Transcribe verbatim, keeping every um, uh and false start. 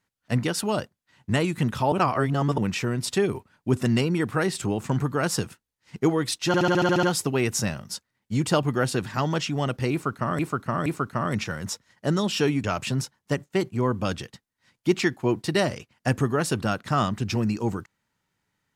And guess what? Now you can call it our Namath Insurance too with the Name Your Price tool from Progressive. It works just, just the way it sounds. You tell Progressive how much you want to pay for car for car for car insurance, and they'll show you options that fit your budget. Get your quote today at progressive dot com to join the over